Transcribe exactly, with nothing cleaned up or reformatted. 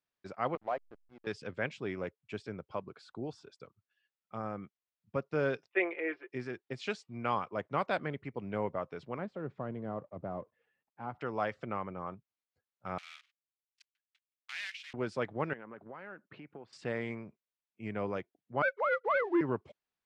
is I would like to see this eventually, like, just in the public school system. Um, but the thing is is it it's just not, like, not that many people know about this. When I started finding out about afterlife phenomenon, uh, I actually was, like, wondering, I'm like, "Why aren't people saying, you know, like, why why why are we report